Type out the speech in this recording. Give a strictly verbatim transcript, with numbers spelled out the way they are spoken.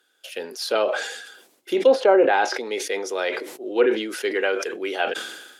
So people started asking me things like, what have you figured out that we haven't?